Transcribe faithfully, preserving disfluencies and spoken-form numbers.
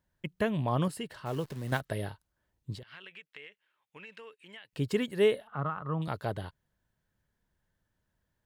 ᱢᱤᱫᱴᱟᱝ ᱢᱟᱱᱚᱥᱤᱠ ᱦᱟᱞᱚᱛ ᱢᱮᱱᱟᱜ ᱛᱟᱭᱟ ᱡᱟᱦᱟᱸ ᱞᱟᱹᱜᱤᱫ ᱛᱮ ᱩᱱᱤ ᱫᱚ ᱤᱧᱟᱹᱜ ᱠᱤᱪᱨᱤᱡ ᱨᱮᱭ ᱟᱨᱟᱜ ᱨᱚᱝ ᱟᱠᱟᱫᱟ ᱾